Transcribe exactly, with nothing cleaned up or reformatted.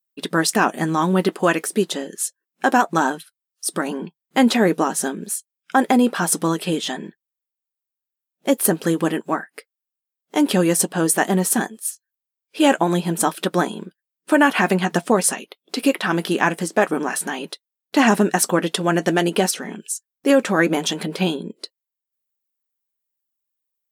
burst out in long-winded poetic speeches about love, spring, and cherry blossoms on any possible occasion. It simply wouldn't work, and Kyoya supposed that in a sense, he had only himself to blame for not having had the foresight to kick Tamaki out of his bedroom last night to have him escorted to one of the many guest rooms the Otori mansion contained.